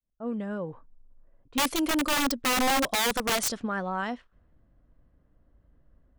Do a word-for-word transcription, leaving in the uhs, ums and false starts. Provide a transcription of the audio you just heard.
Oh no. Do you think I'm going to burn you all the rest of my life?